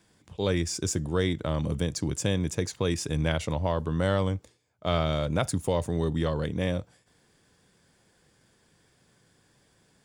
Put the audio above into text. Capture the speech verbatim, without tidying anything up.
place. It's a great um, event to attend. It takes place in National Harbor, Maryland, uh, not too far from where we are right now.